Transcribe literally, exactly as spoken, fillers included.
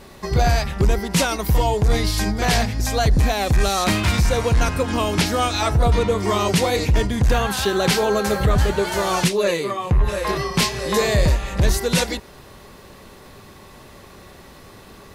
Bad. When every time the phone rings, she mad. It's like Pavlov. She said when I come home drunk, I rub her the wrong way and do dumb shit like rolling the rubber the wrong way. Yeah, and still every